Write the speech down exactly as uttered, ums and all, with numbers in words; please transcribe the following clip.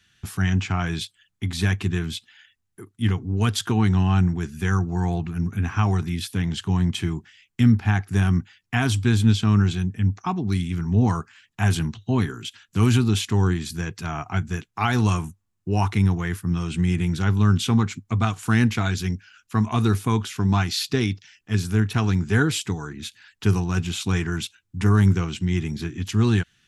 franchise executives, you know, what's going on with their world and, and how are these things going to impact them as business owners and, and probably even more as employers. Those are the stories that uh, I, that I love walking away from those meetings. I've learned so much about franchising from other folks from my state as they're telling their stories to the legislators during those meetings. It's really